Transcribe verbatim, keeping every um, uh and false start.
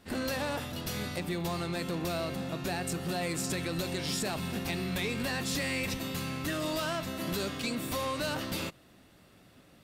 If you wanna make the world a better place, take a look at yourself and make that change. No, I'm looking for the